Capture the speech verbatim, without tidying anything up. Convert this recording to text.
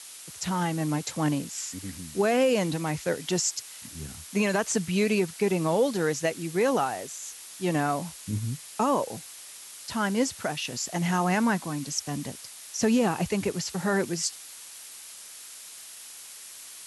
time in my twenties, mm-hmm. way into my thirties. Just, yeah. you know, that's the beauty of getting older, is that you realize, you know, mm-hmm. oh, time is precious, and how am I going to spend it? So yeah, I think it was for her, it was